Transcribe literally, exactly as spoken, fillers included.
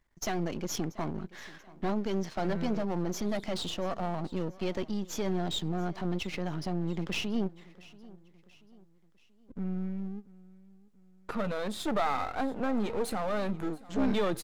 这样的一个情况嘛，然后变反正变成我们现在开始说，呃，有别的意见啊什么，他们就觉得好像有点不适应。嗯，可能是吧。哎，那你我想问，比如说你有